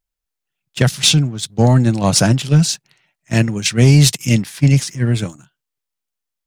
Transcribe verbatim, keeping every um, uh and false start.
Jefferson was born in Los Angeles and was raised in Phoenix, Arizona.